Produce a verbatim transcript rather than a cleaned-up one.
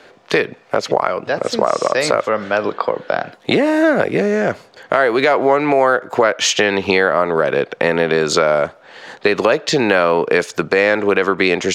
Dude, that's wild. That's, that's wild. That's insane for a metalcore band. Yeah, yeah, yeah. All right, we got one more question here on Reddit, and it is, uh, they'd like to know if the band would ever be interested